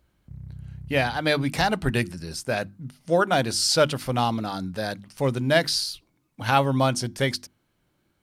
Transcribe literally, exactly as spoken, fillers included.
Yeah, I mean, we kind of predicted this, that Fortnite is such a phenomenon that for the next however months it takes to